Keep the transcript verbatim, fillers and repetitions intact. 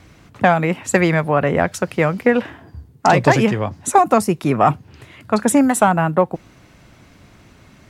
Joo niin, se viime vuoden jaksokin on kyllä aika... Se on tosi kiva. Se on tosi kiva, koska siinä me saadaan doku...